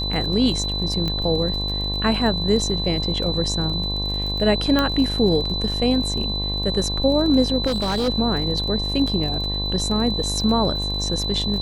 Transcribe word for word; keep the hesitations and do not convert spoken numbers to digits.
"At least," resumed Polwarth, "I have this advantage over some, that I cannot be fooled with the fancy that this poor miserable body of mine is worth thinking of beside the smallest suspicion of